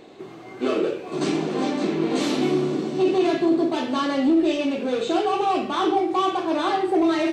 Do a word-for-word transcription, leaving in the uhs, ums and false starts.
London. Ipinatutupad na ng U K immigration ang mga bagong patakaran sa mga